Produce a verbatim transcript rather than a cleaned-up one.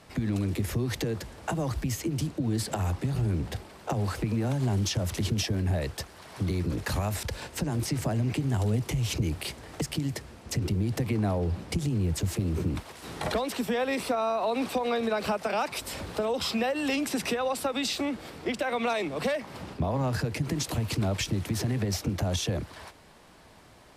Kühlungen gefürchtet, aber auch bis in die U S A berühmt. Auch wegen ihrer landschaftlichen Schönheit. Neben Kraft verlangt sie vor allem genaue Technik. Es gilt, zentimetergenau die Linie zu finden. Ganz gefährlich, äh, angefangen mit einem Katarakt, dann auch schnell links das Kehrwasser erwischen. Ich steige am Lein, okay? Mauracher kennt den Streckenabschnitt wie seine Westentasche.